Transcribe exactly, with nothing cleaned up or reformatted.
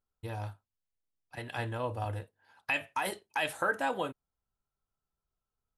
Yeah, I I know about it. I've I I've heard that one